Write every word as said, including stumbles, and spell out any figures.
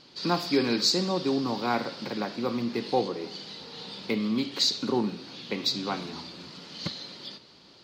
Nació en el seno de un hogar relativamente pobre en Mix Run, Pensilvania.